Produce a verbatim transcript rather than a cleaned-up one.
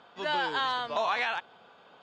The, um, oh, I got